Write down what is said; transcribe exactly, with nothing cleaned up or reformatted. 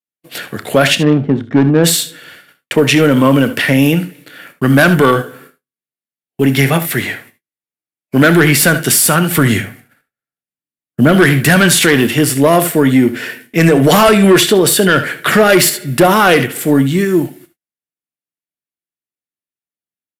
or questioning his goodness towards you in a moment of pain, remember what he gave up for you. Remember he sent the Son for you. Remember he demonstrated his love for you in that while you were still a sinner, Christ died for you.